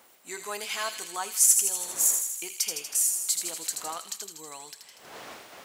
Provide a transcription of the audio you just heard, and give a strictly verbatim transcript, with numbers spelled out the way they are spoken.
You're going to have the life skills it takes to be able to go out into the world